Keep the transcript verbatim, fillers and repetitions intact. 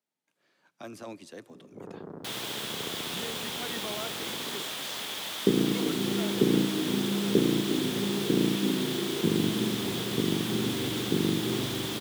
안상호 기자의 보도입니다.